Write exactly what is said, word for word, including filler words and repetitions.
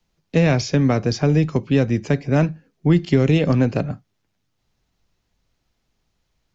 Ea zenbat esaldi kopia ditzakedan wiki orri honetara.